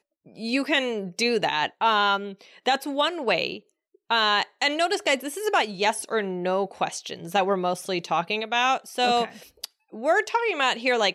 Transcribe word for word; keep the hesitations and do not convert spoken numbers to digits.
you can do that. Um, that's one way. Uh, and notice, guys, this is about yes or no questions that we're mostly talking about. So okay. we're talking about here, like,